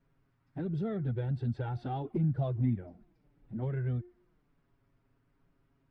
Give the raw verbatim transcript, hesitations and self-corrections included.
and observed events in Sasau incognito in order to